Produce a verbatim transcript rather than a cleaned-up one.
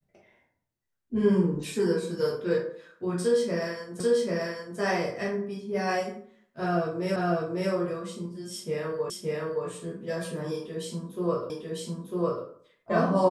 嗯，是的，是的，对。我之前之前在 M B T I 呃没有呃没有流行之前，我是比较喜欢研究星座的。然后